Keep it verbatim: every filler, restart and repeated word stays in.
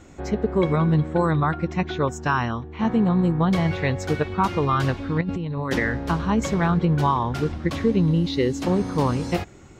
Typical Roman Forum architectural style, having only one entrance with a propylon of Corinthian order, a high surrounding wall with protruding niches, oikoi,